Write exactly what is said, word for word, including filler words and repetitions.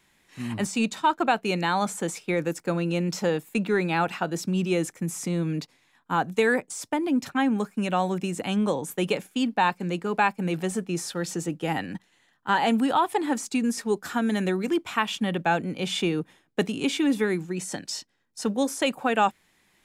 Mm. And so you talk about the analysis here that's going into figuring out how this media is consumed. Uh, they're spending time looking at all of these angles. They get feedback and they go back and they visit these sources again. Uh, and we often have students who will come in and they're really passionate about an issue, but the issue is very recent. So we'll say quite often,